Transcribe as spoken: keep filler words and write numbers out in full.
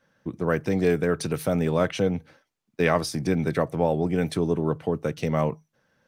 the right thing. They're there to defend the election. They obviously didn't. They dropped the ball. We'll get into a little report that came out